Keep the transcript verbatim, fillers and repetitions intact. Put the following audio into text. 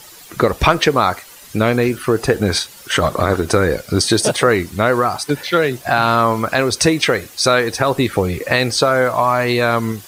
got a puncture mark. No need for a tetanus shot, I have to tell you. It's just a tree, no rust. The tree. Um, and it was tea tree, so it's healthy for you. And so I um,